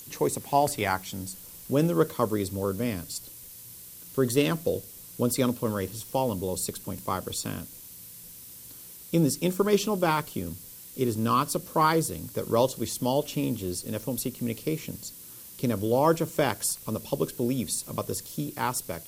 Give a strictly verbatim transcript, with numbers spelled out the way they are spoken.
choice of policy actions when the recovery is more advanced. For example, once the unemployment rate has fallen below six point five percent. In this informational vacuum, it is not surprising that relatively small changes in F O M C communications can have large effects on the public's beliefs about this key aspect